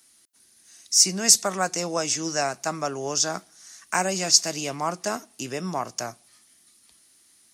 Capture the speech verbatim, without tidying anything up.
Si no és per la teua ajuda tan valuosa, ara ja estaria morta i ben morta.